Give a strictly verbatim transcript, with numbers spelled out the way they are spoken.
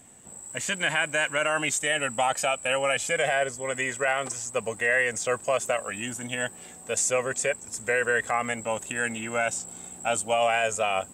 I shouldn't have had that Red Army standard box out there. What I should have had is one of these rounds. This is the Bulgarian surplus that we're using here, the silver tip. It's very, very common both here in the U S as well as uh,